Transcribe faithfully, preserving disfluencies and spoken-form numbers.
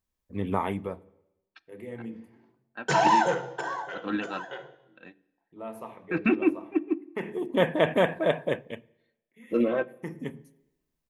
من اللعيبة. يا جامد. عيب عليك، هتقول لي غلط ولا ايه؟ لا صح بجد، لا صح. انا عارف.